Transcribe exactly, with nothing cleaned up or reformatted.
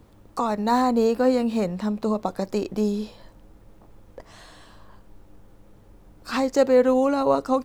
ก่อนหน้านี้ก็ยังเห็นทำตัวปกติดีใครจะไปรู้แล้วว่าเขา